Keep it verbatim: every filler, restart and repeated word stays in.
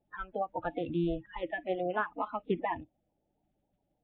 ทำตัวปกติดีใครจะไปรู้ล่ะว่าเขาคิดแบบ